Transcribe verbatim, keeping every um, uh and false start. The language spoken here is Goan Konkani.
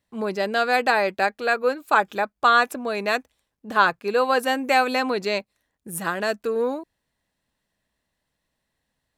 म्हज्या नव्या डायटाक लागून फाटल्या पांच म्हयन्यांत धा किलो वजन देंवलें म्हजें, जाणा तूं.